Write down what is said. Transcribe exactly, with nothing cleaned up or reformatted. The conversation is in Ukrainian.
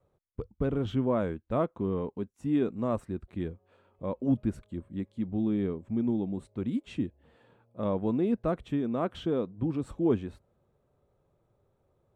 переживають, так, оці наслідки утисків, які були в минулому сторіччі, вони так чи інакше дуже схожі